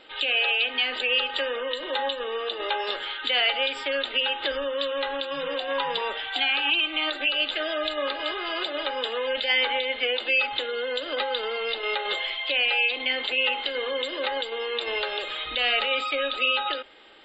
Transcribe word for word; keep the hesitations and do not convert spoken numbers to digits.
चैन भी तू, दर्श भी तू, नैन भी तू, दर्द भी तू, चैन भी तू, दर्श भी तू।